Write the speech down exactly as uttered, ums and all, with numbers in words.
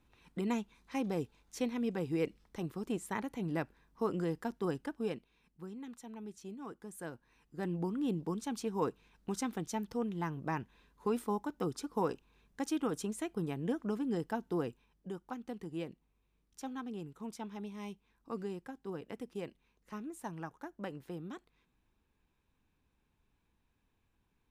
Đến nay, hai mươi bảy trên hai mươi bảy huyện, thành phố, thị xã đã thành lập Hội người cao tuổi cấp huyện với năm trăm năm mươi chín hội cơ sở, gần bốn nghìn bốn trăm chi hội, một trăm phần trăm thôn làng bản, khối phố có tổ chức hội. Các chế độ chính sách của nhà nước đối với người cao tuổi được quan tâm thực hiện. Trong năm hai nghìn không trăm hai mươi hai, Hội người cao tuổi đã thực hiện khám sàng lọc các bệnh về mắt,